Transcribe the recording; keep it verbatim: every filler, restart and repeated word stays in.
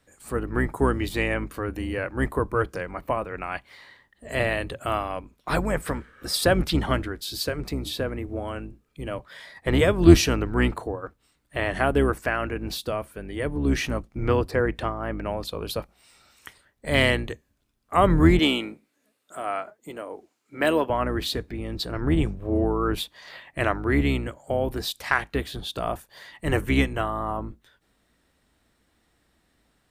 for the Marine Corps Museum for the uh, Marine Corps birthday, my father and I. And um, I went from the seventeen hundreds to seventeen seventy-one, you know, and the evolution of the Marine Corps and how they were founded and stuff, and the evolution of military time and all this other stuff. And I'm reading, uh, you know, Medal of Honor recipients, and I'm reading wars, and I'm reading all this tactics and stuff, and a Vietnam.